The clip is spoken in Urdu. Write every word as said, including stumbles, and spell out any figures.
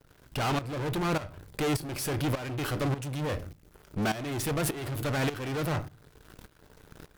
کیا مطلب ہے تمہارا کہ اس مکسر کی وارنٹی ختم ہو چکی ہے؟ میں نے اسے بس ایک ہفتہ پہلے خریدا تھا۔